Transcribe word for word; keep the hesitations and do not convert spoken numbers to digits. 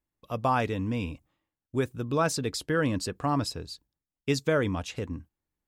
abide in me, with the blessed experience it promises, is very much hidden.